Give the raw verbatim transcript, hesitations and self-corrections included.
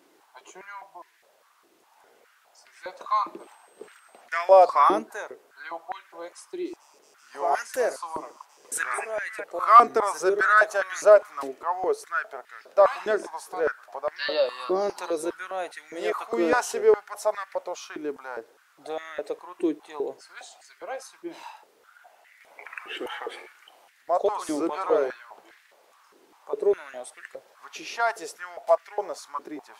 А чё у него был? Зет Хантер. Да ладно. Хантер? Леопольд ви икс три. Хантер? Забирайте, Хантера забирайте обязательно. У кого снайперка? Так, у меня кто-то стреляет подо мной. Хантера забирайте. У меня нихуя себе вы пацана потушили, блядь. Да, это крутое тело. Слышь, забирай себе. Мотос забирай. Патроны у него сколько? Вычищайте с него патроны, смотрите.